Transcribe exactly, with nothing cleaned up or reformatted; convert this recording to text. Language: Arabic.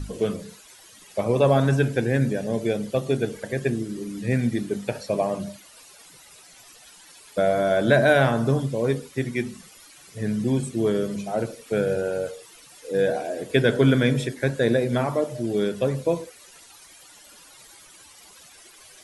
ربنا. فهو طبعا نزل في الهند، يعني هو بينتقد الحاجات ال- الهندي اللي بتحصل عنده. فلقى عندهم طوائف كتير جدا، هندوس ومش عارف آه، آه، كده كل ما يمشي في حتة يلاقي معبد وطائفة.